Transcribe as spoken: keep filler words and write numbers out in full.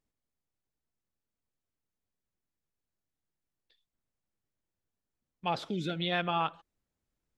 Ma scusami, eh, ma